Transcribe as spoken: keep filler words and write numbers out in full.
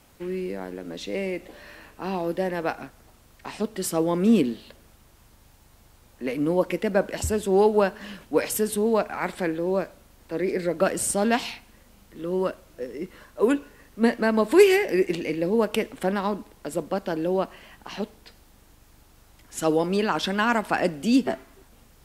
وعلى مشاهد اقعد انا بقى احط صواميل، لان هو كتبها باحساسه هو واحساسه هو، عارفه اللي هو طريق الرجاء الصالح اللي هو اقول ما ما فيها اللي هو كده، فانا اقعد اظبطها اللي هو احط صواميل عشان اعرف اديها.